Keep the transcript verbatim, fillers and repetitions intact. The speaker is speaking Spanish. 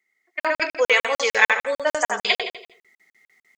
creo que podríamos llegar juntas también.